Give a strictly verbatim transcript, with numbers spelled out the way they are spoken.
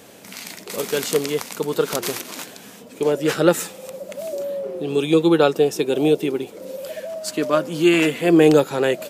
और कैल्शियम ये कबूतर खाते हैं। उसके बाद ये हलफ मुर्गियों को भी डालते हैं, इससे गर्मी होती है बड़ी। उसके बाद ये है महंगा खाना एक